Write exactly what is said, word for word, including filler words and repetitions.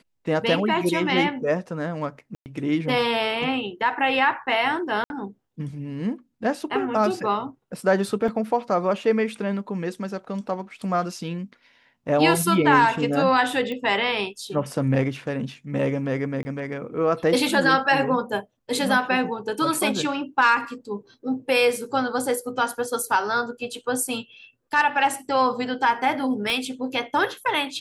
Tem até Bem uma pertinho igreja aí mesmo. perto, né? Uma igreja. Tem, dá pra ir a pé andando. Uhum. É É super. A, muito ci- bom. a cidade é super confortável. Eu achei meio estranho no começo, mas é porque eu não estava acostumado assim. É um E o ambiente, sotaque, tu né? achou diferente? Nossa, mega diferente. Mega, mega, mega, mega. Eu até Deixa eu te fazer estranhei uma primeiro. pergunta. Deixa eu fazer Não, uma pode, pergunta. Tu não pode sentiu fazer. um impacto, um peso quando você escutou as pessoas falando que, tipo assim, cara, parece que teu ouvido tá até dormente porque é tão diferente